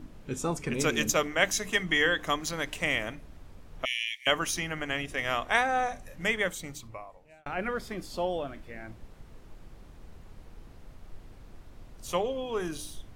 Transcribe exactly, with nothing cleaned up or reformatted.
It sounds Canadian. It's a, it's a Mexican beer. It comes in a can. I've never seen them in anything else. Uh, maybe I've seen some bottles. Yeah, I've never seen Sol in a can. Sol is